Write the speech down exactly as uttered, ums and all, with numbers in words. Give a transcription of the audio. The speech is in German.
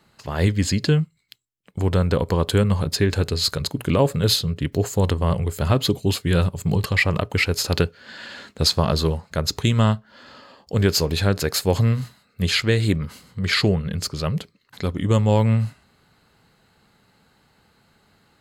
zwei Visite, wo dann der Operateur noch erzählt hat, dass es ganz gut gelaufen ist und die Bruchpforte war ungefähr halb so groß, wie er auf dem Ultraschall abgeschätzt hatte. Das war also ganz prima. Und jetzt soll ich halt sechs Wochen nicht schwer heben, mich schonen insgesamt. Ich glaube, übermorgen